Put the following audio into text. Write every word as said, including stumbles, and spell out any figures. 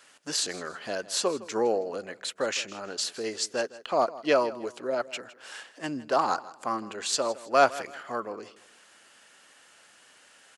The singer had so droll an expression on his face that Tot yelled with rapture, and Dot found herself laughing heartily.